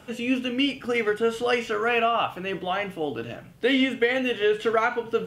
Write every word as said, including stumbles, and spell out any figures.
Just used a meat cleaver to slice it right off, and they blindfolded him. They used bandages to wrap up the